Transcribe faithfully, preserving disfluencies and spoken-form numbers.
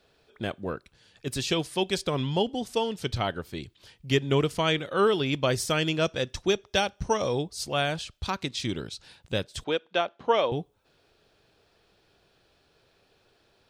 Network. It's a show focused on mobile phone photography. Get notified early by signing up at twip.pro slash pocket shooters. That's twip.pro